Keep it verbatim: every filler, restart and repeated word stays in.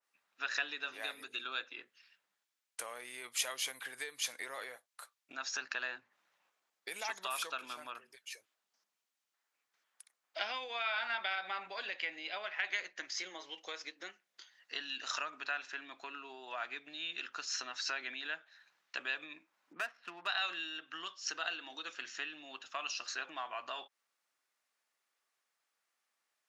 فخلي ده في يعني... جنب دلوقتي يعني. طيب شاوشانك ريديمشن ايه رايك؟ نفس الكلام. ايه اللي عجبك في شاوشانك ريديمشن؟ هو انا ما بقول لك يعني اول حاجه التمثيل مظبوط كويس جدا، الاخراج بتاع الفيلم كله عجبني، القصه نفسها جميله تمام، بس وبقى البلوتس بقى اللي موجوده في الفيلم وتفاعل الشخصيات مع بعضها